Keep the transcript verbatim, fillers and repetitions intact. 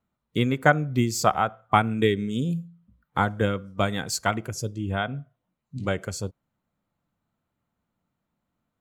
Ini kan di saat pandemi ada banyak sekali kesedihan, baik kesedihan